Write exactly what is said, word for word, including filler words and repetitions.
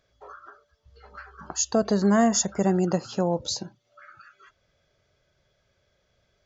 что ты знаешь о пирамидах хеопса